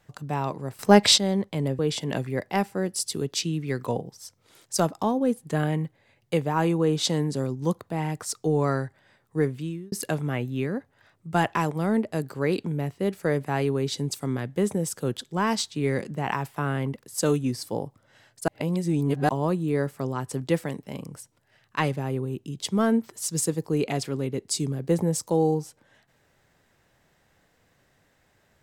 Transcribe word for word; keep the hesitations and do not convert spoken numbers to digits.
talk about reflection and evaluation of your efforts to achieve your goals. So I've always done evaluations or look backs or reviews of my year, but I learned a great method for evaluations from my business coach last year that I find so useful. So I evaluate all year for lots of different things. I evaluate each month, specifically as related to my business goals.